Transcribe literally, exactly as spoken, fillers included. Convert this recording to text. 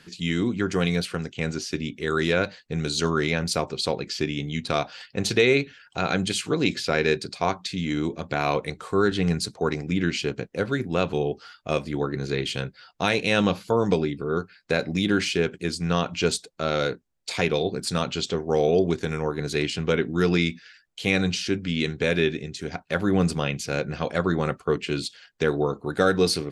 with you. You're joining us from the Kansas City area in Missouri. I'm south of Salt Lake City in Utah. And today, uh, I'm just really excited to talk to you about encouraging and supporting leadership at every level of the organization. I am a firm believer that leadership is not just a title, it's not just a role within an organization, but it really can and should be embedded into everyone's mindset and how everyone approaches their work, regardless of